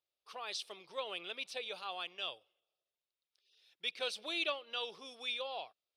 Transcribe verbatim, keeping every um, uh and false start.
Christ from growing. Let me tell you how I know. Because we don't know who we are.